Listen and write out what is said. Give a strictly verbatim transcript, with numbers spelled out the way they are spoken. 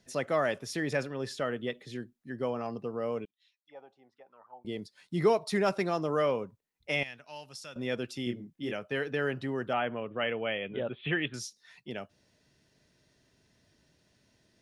it's like, all right, the series hasn't really started yet because you're you're going onto the road and the other team's getting their home games. You go up two nothing on the road, and all of a sudden the other team, you know, they're they're in do or die mode right away, and yep. the, the series is, you know.